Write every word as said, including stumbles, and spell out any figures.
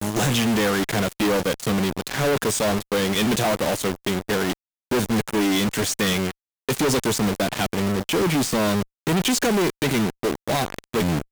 legendary kind of feel that so many Metallica songs bring, and Metallica also being very rhythmically interesting. It feels like there's some of that happening in the Joji song, and it just got me thinking, well, why? Like,